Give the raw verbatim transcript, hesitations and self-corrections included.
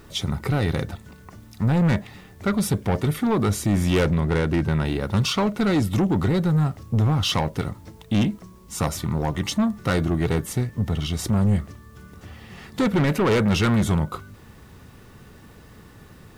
će na kraj reda. Naime, tako se potrefilo da se iz jednog reda ide na jedan šalter, a iz drugog reda na dva šaltera. I, sasvim logično, taj drugi red se brže smanjuje. To je primetila jedna žena iz onog